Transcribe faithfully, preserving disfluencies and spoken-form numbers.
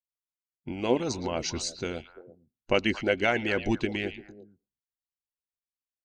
но размашисто. Под их ногами обутыми